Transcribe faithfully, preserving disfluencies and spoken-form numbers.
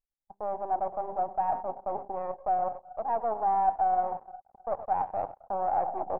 serve and other things like that take place here. So it has a lot of foot traffic for our campus